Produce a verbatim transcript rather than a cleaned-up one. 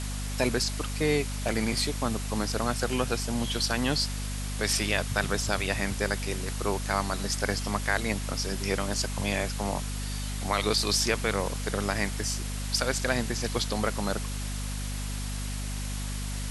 Tal vez porque al inicio, cuando comenzaron a hacerlos hace muchos años, pues sí, ya tal vez había gente a la que le provocaba malestar estomacal y entonces dijeron esa comida es como, como algo sucia, pero, pero la gente, sí- sabes que la gente se acostumbra a comer